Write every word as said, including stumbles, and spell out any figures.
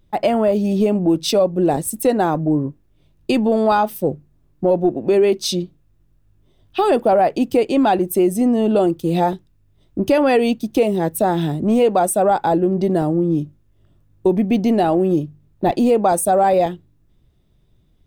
ha enweghị ihe mgbochi ọbụla site n'agbụrụ, ịbụ nwa afọ maọbụ okpukperechi. Ha nwekwara ike ịmalite ezinụlọ nke ha nke nwere ikike nhatanha n'ihe gbasara alụmdi na nwunye, obibi di na nwunye na ihe gbasara ya.